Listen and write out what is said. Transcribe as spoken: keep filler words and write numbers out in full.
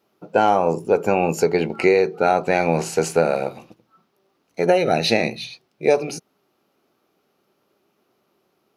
Tal, já tem um sei que de buquê, tal, tem alguma cesta. E daí vai, gente. E outros